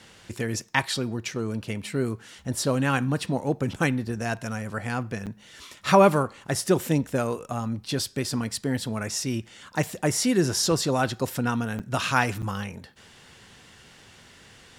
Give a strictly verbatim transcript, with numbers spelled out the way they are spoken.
theories actually were true and came true. And so now I'm much more open-minded to that than I ever have been. However, I still think, though, um, just based on my experience and what I see, I, th- I see it as a sociological phenomenon, the hive mind.